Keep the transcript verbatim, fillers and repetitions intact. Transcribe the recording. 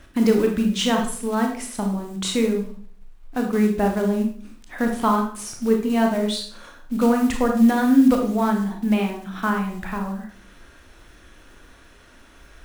And it would be just like someone, too, agreed Beverly, her thoughts, with the others, going toward none but one man high in power.